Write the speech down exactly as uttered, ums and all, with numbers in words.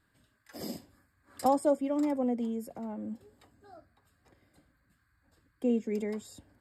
Also, if you don't have one of these um, gauge readers,